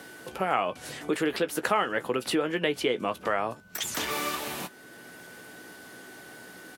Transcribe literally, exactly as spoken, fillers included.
per hour, which would eclipse the current record of two hundred eighty-eight miles per hour.